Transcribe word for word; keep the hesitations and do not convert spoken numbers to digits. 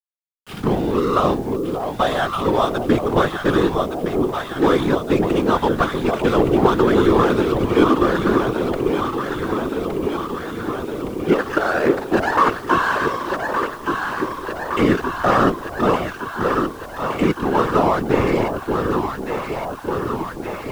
I analyze the big question is, were you thinking of a particular woman when you were the universe? Yes, I. If Earth, it was our day, it was our day, it was our day.